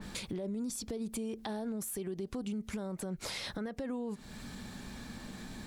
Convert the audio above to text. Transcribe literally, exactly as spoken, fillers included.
La municipalité a annoncé le dépôt d'une plainte. Un appel au